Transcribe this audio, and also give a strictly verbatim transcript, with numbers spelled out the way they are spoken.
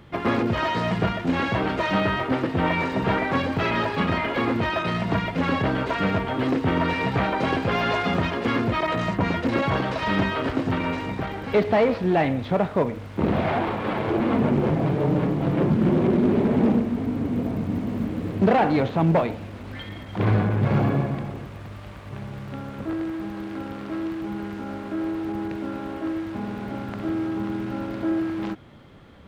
Esta es la emisora joven. Radio Samboy.